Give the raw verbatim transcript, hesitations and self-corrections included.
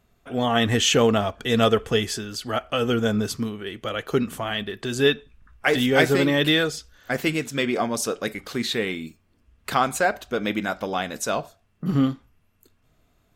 line has shown up in other places other than this movie, but I couldn't find it. Does it? I, do you guys I have think, any ideas? I think it's maybe almost a, like a cliche concept, but maybe not the line itself. Mm-hmm.